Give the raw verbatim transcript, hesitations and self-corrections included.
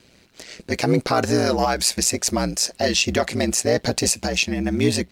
becoming part of their lives for six months as she documents their participation in a music